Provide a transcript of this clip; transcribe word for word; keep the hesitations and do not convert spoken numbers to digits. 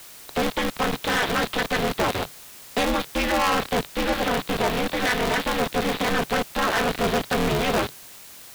tanto en cuanto a nuestro territorio. Hemos sido testigos de los hostigamientos y amenazas los que se han opuesto a los proyectos mineros.